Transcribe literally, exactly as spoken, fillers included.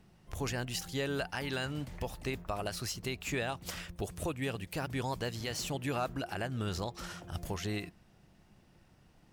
Projet industriel Highland porté par la société Q R pour produire du carburant d'aviation durable à Lannemezan. Un projet